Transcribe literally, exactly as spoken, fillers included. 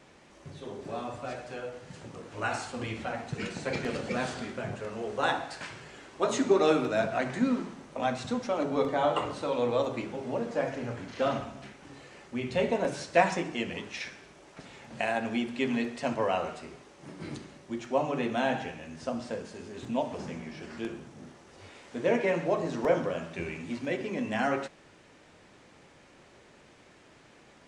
sort of wow factor, the blasphemy factor, the secular blasphemy factor and all that. Once you've got over that, I do, and I'm still trying to work out, and so a lot of other people, what exactly have we done? We've taken a static image and we've given it temporality, which one would imagine, in some senses, is not the thing you should do. But there again, what is Rembrandt doing? He's making a narrative